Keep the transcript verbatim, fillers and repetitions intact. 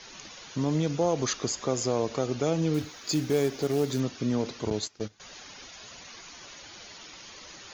Но мне бабушка сказала, когда-нибудь тебя эта родина пнет просто.